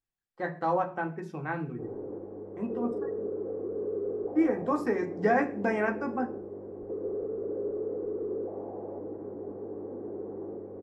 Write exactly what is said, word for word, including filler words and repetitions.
que ha estado bastante sonando ya. Entonces, sí, entonces, ya el vallenato es bastante...